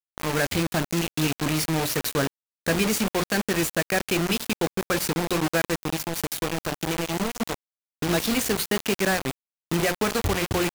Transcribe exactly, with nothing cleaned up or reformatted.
pornografía infantil y el turismo sexual. También es importante destacar que México ocupa el segundo lugar de turismo sexual infantil en el mundo. Imagínese usted qué grave. Y de acuerdo con el colectivo